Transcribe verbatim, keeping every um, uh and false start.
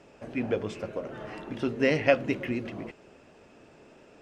ব্যবস্থা করা, because they have the creativity.